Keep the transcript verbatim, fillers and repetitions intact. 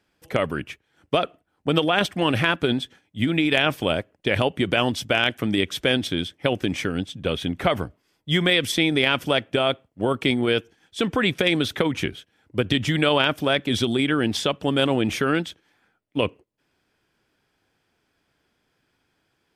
coverage. But when the last one happens, you need Aflac to help you bounce back from the expenses health insurance doesn't cover. You may have seen the Aflac Duck working with some pretty famous coaches, but did you know Aflac is a leader in supplemental insurance? Look,